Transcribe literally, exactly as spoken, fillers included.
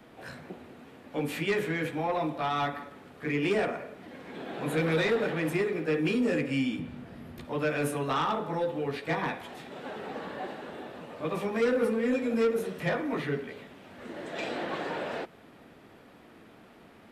um vier, fünf Mal am Tag grillieren. Und sind wir ehrlich, wenn es irgendeine Minergie oder ein Solarbrotwurst gibt, oder von mir aus noch irgendetwas ein Thermoschüttling,